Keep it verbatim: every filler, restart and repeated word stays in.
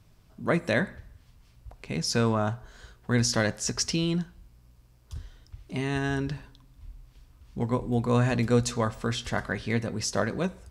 right there. Okay, so uh, we're going to start at sixteen, and we'll go, we'll go ahead and go to our first track right here that we started with.